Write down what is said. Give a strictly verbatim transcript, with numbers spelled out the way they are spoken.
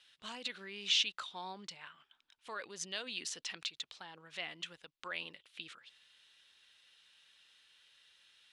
By degrees she calmed down, for it was no use attempting to plan revenge with a brain at fever.